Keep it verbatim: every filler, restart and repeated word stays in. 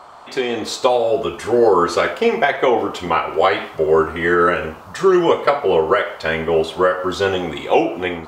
To install the drawers, I came back over to my whiteboard here and drew a couple of rectangles representing the openings